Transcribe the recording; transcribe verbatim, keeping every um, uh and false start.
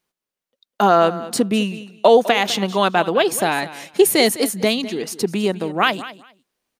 um, to be old-fashioned and going by the wayside. He says it's dangerous to be in the right